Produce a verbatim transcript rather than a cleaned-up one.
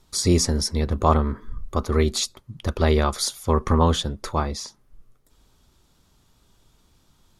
seasons near the bottom, but reached the playoffs for promotion twice.